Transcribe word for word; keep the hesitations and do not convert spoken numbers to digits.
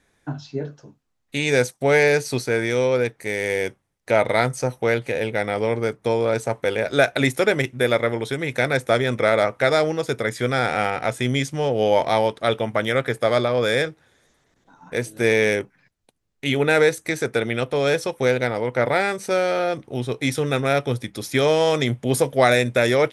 Ah, cierto. Y después sucedió de que Carranza fue el, que, el ganador de toda esa pelea. La, la historia me- de la Revolución Mexicana está bien rara. Cada uno se traiciona a, a sí mismo o a ot- al compañero que estaba al lado de él. Ah, qué Este, locura. y una vez que se terminó todo eso, fue el ganador Carranza, uso- hizo una nueva constitución, impuso cuarenta y ocho